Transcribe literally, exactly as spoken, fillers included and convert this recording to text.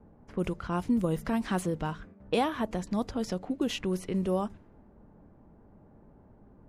Fotografen Wolfgang Hasselbach. Er hat das Nordhäuser Kugelstoß Indoor